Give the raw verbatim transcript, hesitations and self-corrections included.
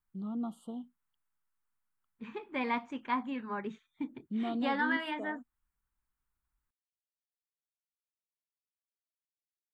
No, no sé. De las chicas Gilmore. No, no he Yo no me vi esas, visto.